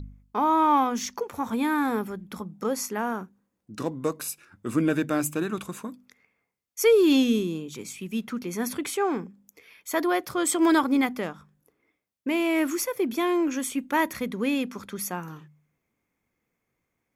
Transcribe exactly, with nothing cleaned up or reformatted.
Oh, je comprends rien, votre Dropbox là. Dropbox, vous ne l'avez pas installé l'autre fois? Si, j'ai suivi toutes les instructions. Ça doit être sur mon ordinateur. Mais vous savez bien que je suis pas très douée pour tout ça.